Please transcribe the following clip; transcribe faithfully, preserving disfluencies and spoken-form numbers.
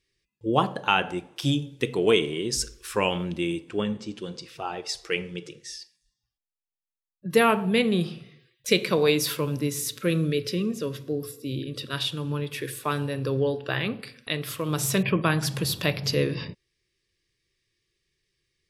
What are the key takeaways from the twenty twenty-five spring meetings? There are many takeaways from these spring meetings of both the International Monetary Fund and the World Bank. And from a central bank's perspective,